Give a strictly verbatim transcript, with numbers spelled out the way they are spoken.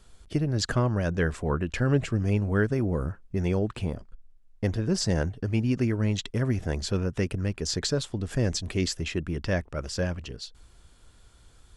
Kit and his comrade, therefore, determined to remain where they were, in the old camp, and to this end immediately arranged everything so that they could make a successful defense in case they should be attacked by the savages.